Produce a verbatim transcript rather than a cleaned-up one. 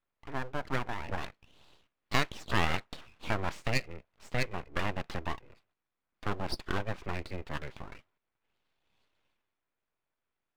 Amendment Level one. Extract from a statement, statement Rabbit to Button. Published August nineteen thirty-four.